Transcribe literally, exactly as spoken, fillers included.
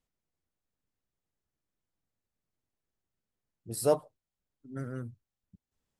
بالظبط. م- م.